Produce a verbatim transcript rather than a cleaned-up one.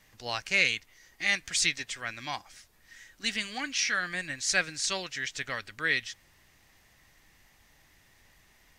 blockade and proceeded to run them off, leaving one Sherman and seven soldiers to guard the bridge.